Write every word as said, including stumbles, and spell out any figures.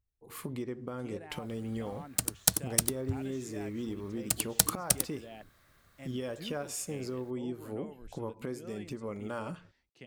okufugira ebbanga ettono ennyo nga gyali myezi ebiri bubiri kyokka ate yakyasinza obuyivu ku bapulezidenti bonna